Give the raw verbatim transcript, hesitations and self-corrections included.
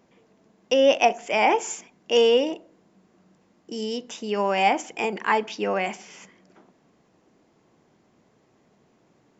A X S A E T O S and I P O S